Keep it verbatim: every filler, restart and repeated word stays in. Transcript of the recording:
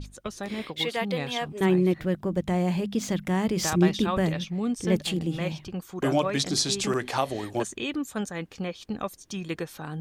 श्री टाटन ने अब nine network को बताया है कि सरकार इस नीति पर लचीली है।